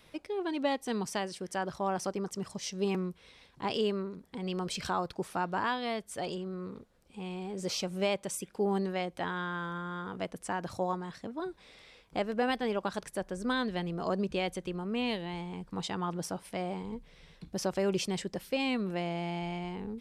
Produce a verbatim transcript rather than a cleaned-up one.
יקרה, ואני בעצם עושה איזשהו צעד אחורה לעשות עם עצמי חושבים, האם אני ממשיכה עוד תקופה בארץ, האם אה, זה שווה את הסיכון ואת, ה, ואת הצעד אחורה מהחברה, אה, ובאמת אני לוקחת קצת הזמן, ואני מאוד מתייעצת עם אמיר, אה, כמו שאמרת בסוף, אה, בסוף היו לי שני שותפים, ו...